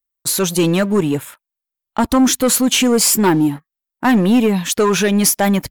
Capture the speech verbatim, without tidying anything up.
Суждение Гурьев. О том, что случилось с нами. О мире, что уже не станет